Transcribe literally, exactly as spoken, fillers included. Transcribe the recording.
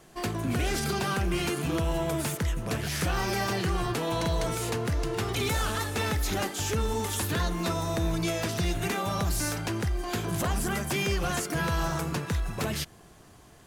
Между нами вновь большая любовь. Я опять хочу в страну нежных грез. Возврати вас к нам.